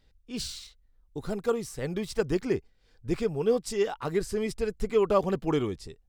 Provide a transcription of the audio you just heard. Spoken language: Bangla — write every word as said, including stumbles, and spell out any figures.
ইস, ওখানকার ওই স্যান্ডউইচটা দেখলে? দেখে মনে হচ্ছে আগের সেমেস্টারের থেকে ওটা ওখানে পড়ে রয়েছে।